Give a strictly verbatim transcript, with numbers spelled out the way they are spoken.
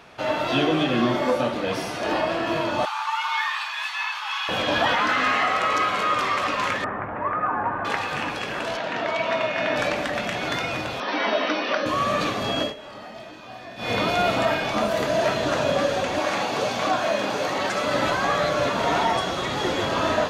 じゅうごミリのスタートです。